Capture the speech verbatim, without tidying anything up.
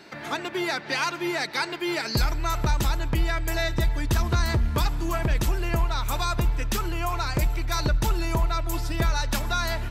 fun भी है, प्यार भी है, गन भी है, लड़ना ता मन भी है, मिले जे कोई चाहता है बातू में खुले होना, हवा विच चुल्ले होना, एक गल भुल्ले होना, मूसे वाला चाहता है